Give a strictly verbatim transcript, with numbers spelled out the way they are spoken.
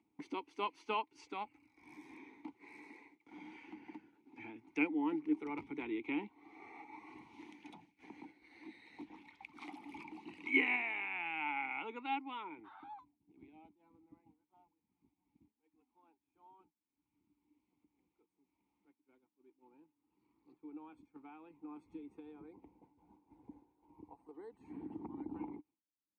Stop, stop, stop, stop. Okay, don't whine. Lift it right up for Daddy, okay? Yeah! Look at that one! Here we are down in the Range River with regular client Sean. Got some, back it back up a little bit more, man. Onto a nice Trevally, nice G T, I think. Off the bridge on a cranky